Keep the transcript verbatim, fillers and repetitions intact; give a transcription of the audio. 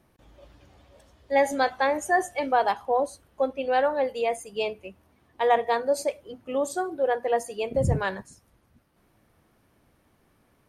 Las matanzas en Badajoz continuaron al día siguiente, alargándose incluso durante las siguientes semanas.